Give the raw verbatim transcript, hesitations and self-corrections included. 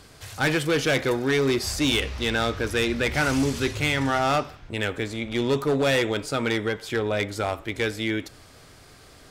I just wish I could really see it, you know, because they, they kind of move the camera up, you know, because you, you look away when somebody rips your legs off because you